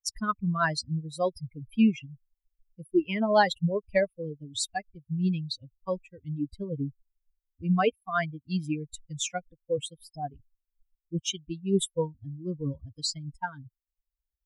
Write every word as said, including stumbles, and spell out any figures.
its compromise and resulting confusion, if we analyzed more carefully the respective meanings of culture and utility, we might find it easier to construct a course of study, which should be useful and liberal at the same time.